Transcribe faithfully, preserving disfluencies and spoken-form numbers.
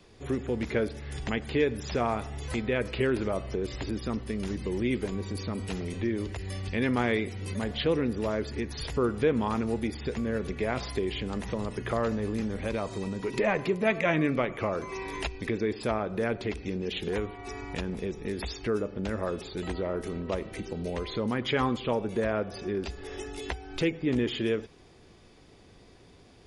Fruitful because my kids saw, hey, Dad cares about this. This is something we believe in. This is something we do. And in my, my children's lives, it spurred them on, and we'll be sitting there at the gas station. I'm filling up the car, and they lean their head out the window and go, Dad, give that guy an invite card. Because they saw Dad take the initiative, and it is stirred up in their hearts the desire to invite people more. So my challenge to all the dads is take the initiative.